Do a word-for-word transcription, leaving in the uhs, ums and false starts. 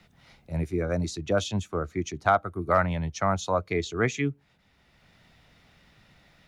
And if you have any suggestions for a future topic regarding an insurance law case or issue,